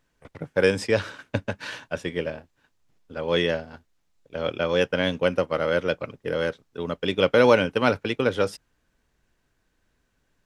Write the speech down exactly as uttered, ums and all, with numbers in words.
por preferencia, así que la, la voy a, la, la voy a tener en cuenta para verla cuando quiera ver una película. Pero bueno, el tema de las películas, yo